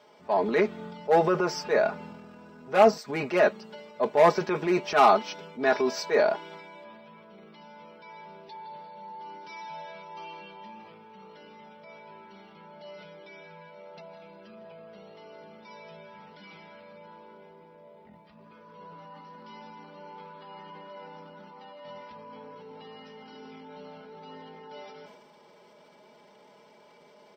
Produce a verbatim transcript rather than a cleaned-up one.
formally over the sphere. Thus we get a positively charged metal sphere.